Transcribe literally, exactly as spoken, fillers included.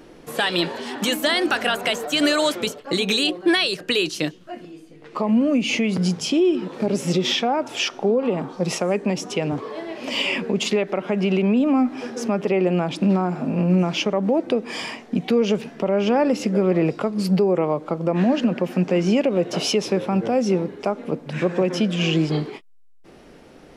Сами. Дизайн, покраска стен и роспись легли на их плечи. Кому еще из детей разрешат в школе рисовать на стенах? Учителя проходили мимо, смотрели на, на нашу работу и тоже поражались и говорили, как здорово, когда можно пофантазировать и все свои фантазии вот так вот воплотить в жизнь.